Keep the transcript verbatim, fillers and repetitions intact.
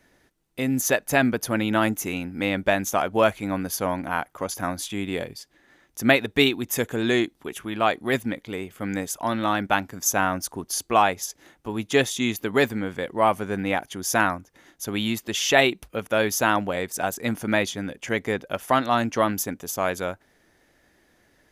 In September twenty nineteen, me and Ben started working on the song at Crosstown Studios. To make the beat, we took a loop, which we liked rhythmically, from this online bank of sounds called Splice, but we just used the rhythm of it rather than the actual sound. So we used the shape of those sound waves as information that triggered a frontline drum synthesizer.